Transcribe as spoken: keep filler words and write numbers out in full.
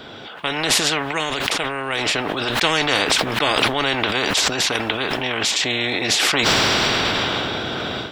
And this is a rather clever arrangement with a dinette, but one end of it, this end of it, nearest to you, is free.